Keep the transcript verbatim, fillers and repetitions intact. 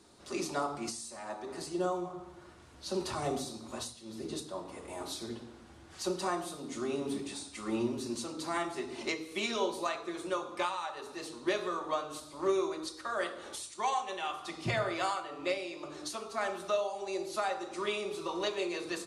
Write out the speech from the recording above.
Please not be sad, because, you know, sometimes some questions, they just don't get answered. Sometimes some dreams are just dreams, and sometimes it, it feels like there's no God as this river runs through its current strong enough to carry on a name. Sometimes, though, only inside the dreams of the living is this